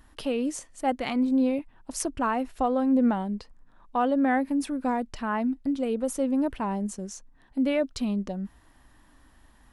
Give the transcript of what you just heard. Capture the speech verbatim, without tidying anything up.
Case, said the engineer, of supply following demand. All Americans regard time and labor-saving appliances, and they obtained them.